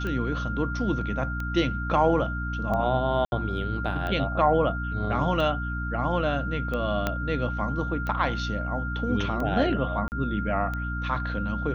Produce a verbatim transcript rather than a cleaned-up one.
是有很多柱子给它垫高了，知道吗？哦，明白了。垫高了，嗯、然后呢，然后呢，那个那个房子会大一些，然后通常那个房子里边它可能会